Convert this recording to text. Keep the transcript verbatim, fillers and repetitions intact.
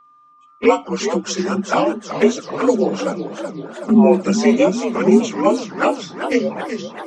La costa occidental és rugosa, amb moltes illes, penínsules, naus i mars.